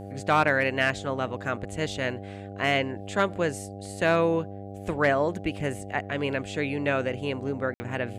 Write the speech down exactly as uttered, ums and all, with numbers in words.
his daughter at a national level competition. And Trump was so thrilled because, I mean, I'm sure you know that he and Bloomberg have had a